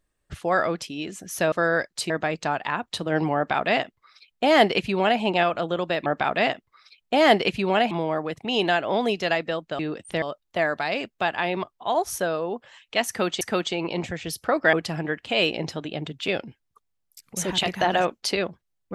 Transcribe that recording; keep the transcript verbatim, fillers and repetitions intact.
for O Ts. So over to terabyte dot app to learn more about it. And if you want to hang out a little bit more about it, and if you want to hang more with me, not only did I build the Ther- Therabyte, but I'm also guest coaching, coaching in Trisha's program to one hundred K until the end of June. We're so check that out too.